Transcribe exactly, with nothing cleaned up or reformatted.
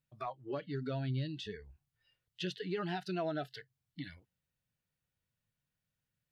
about what you're going into. Just, you don't have to know enough to, you know,